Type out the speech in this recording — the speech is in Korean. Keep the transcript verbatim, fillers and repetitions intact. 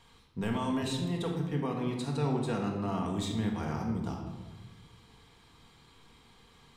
내 마음에 심리적 회피 반응이 찾아오지 않았나 의심해 봐야 합니다.